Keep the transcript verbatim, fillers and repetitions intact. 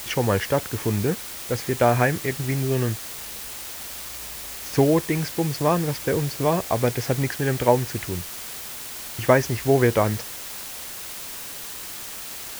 schon mal stattgefunden, dass wir daheim irgendwie in so einem Zoo-Dingsbums waren, was bei uns war, aber das hat nichts mit dem Traum zu tun. Ich weiß nicht, wo wir dann